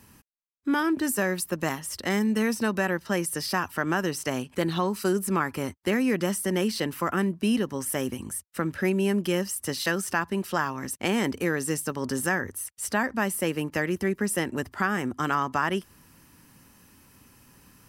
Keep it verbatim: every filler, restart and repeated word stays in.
Mom deserves the best, and there's no better place to shop for Mother's Day than Whole Foods Market. They're your destination for unbeatable savings, from premium gifts to show-stopping flowers and irresistible desserts. Start by saving thirty-three percent with Prime on all body